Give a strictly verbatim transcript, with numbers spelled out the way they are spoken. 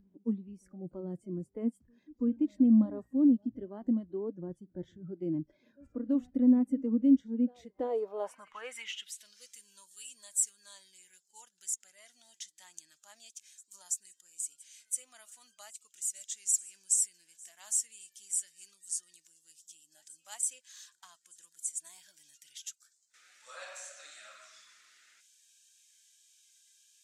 у Львівському палаці мистецтв поетичний марафон, який триватиме до двадцять першої години. Впродовж тринадцяти годин чоловік читає власну поезію, щоб встановити новий національний рекорд безперервного читання на пам'ять власної поезії. Цей марафон батько присвячує своєму синові Тарасові, який загинув в зоні бойових дій на Донбасі, а подробиці знає Галина Терещук. Поет стояв.